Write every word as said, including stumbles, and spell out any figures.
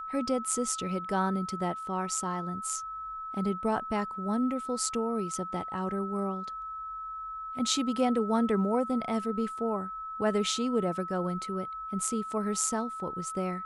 Her dead sister had gone into that far silence and had brought back wonderful stories of that outer world. And she began to wonder more than ever before whether she would ever go into it and see for herself what was there.